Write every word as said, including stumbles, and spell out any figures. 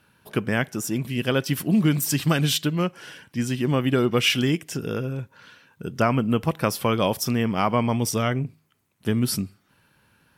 gemerkt, ist irgendwie relativ ungünstig, meine Stimme, die sich immer wieder überschlägt, äh, damit eine Podcast-Folge aufzunehmen. Aber man muss sagen, wir müssen.